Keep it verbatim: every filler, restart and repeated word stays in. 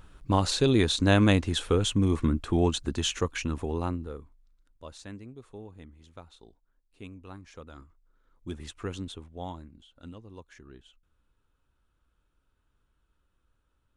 Marsilius now made his first movement towards the destruction of Orlando by sending before him his vassal, King Blanchardin, with his presents of wines and other luxuries.